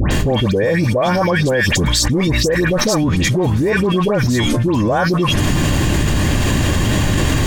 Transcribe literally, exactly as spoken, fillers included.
ponto br barra mais médicos. Ministério da Saúde, Governo do Brasil, do lado do...